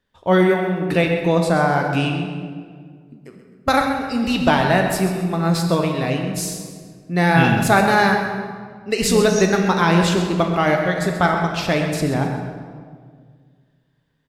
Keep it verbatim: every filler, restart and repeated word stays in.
or yung grind ko sa game, parang hindi balance yung mga storylines na hmm. sana naisulat din ng maayos yung ibang character kasi parang mag-shine sila.